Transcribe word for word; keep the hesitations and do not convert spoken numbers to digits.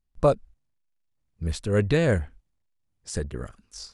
"But, Mister Adair," said Durrance,